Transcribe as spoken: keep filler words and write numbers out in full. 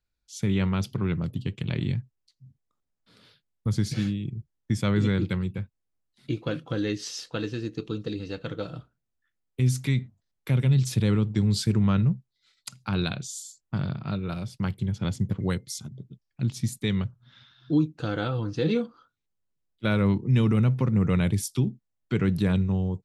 sería más problemática que la I A. No sé si, si sabes ¿Y, del y, temita. y cuál, cuál es, cuál es ese tipo de inteligencia cargada? Es que cargan el cerebro de un ser humano a las, a, a las máquinas, a las interwebs, al, al sistema. Uy, carajo, ¿en serio? Claro, neurona por neurona eres tú, pero ya no